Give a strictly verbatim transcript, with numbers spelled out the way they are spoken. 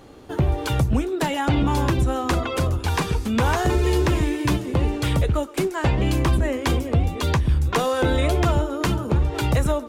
Mwimba ya moto Malini Eko kinga ite Bolingo Ezo